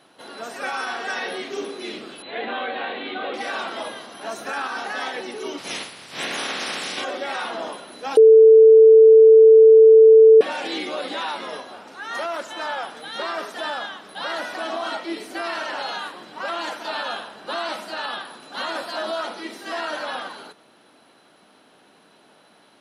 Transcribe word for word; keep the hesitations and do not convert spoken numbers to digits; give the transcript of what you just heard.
La strada è di tutti e noi la rivogliamo. La strada è di tutti. Vogliamo. La, la rivogliamo. Basta, basta, basta morti in strada. Basta, basta, basta morti in strada.